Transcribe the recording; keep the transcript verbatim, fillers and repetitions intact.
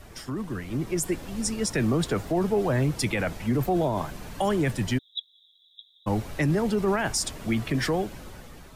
TruGreen is the easiest and most affordable way to get a beautiful lawn. All you have to do, and they'll do the rest. Weed control,